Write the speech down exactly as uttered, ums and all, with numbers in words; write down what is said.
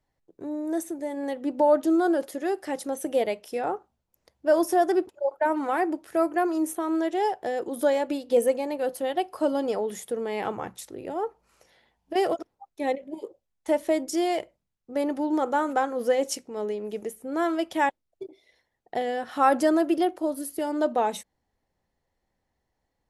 Hmm, Nasıl denilir? Bir borcundan ötürü kaçması gerekiyor. Ve o sırada bir program var. Bu program insanları e, uzaya bir gezegene götürerek koloni oluşturmaya amaçlıyor. Ve o da yani bu tefeci beni bulmadan ben uzaya çıkmalıyım gibisinden ve kendi e, harcanabilir pozisyonda baş.